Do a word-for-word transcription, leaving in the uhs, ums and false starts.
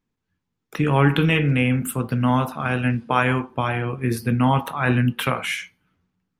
The alternate name for the North Island pio-pio is the North Island thrush.